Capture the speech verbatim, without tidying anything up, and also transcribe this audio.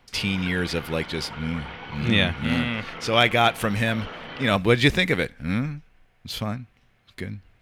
teen years of like just mm, mm, yeah. Mm. So I got from him, you know, what did you think of it? Mm, it's fine. It's good.